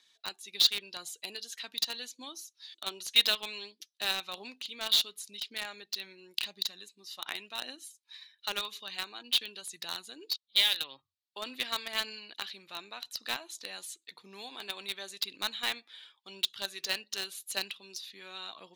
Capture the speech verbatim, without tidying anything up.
hat sie geschrieben, das Ende des Kapitalismus. Und es geht darum, äh, warum Klimaschutz nicht mehr mit dem Kapitalismus vereinbar ist. Hallo, Frau Herrmann, schön, dass Sie da sind. Ja, hallo. Und wir haben Herrn Achim Wambach zu Gast, der ist Ökonom an der Universität Mannheim und Präsident des Zentrums für Euro-